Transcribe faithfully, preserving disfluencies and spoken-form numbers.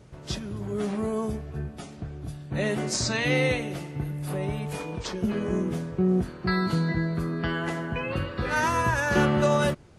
To a room and sang a faithful tune.